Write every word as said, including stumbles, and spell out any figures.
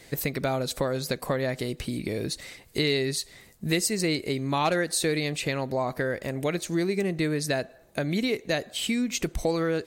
think about as far as the cardiac A P goes is this is a, a moderate sodium channel blocker, and what it's really going to do is that immediate, that huge depolar,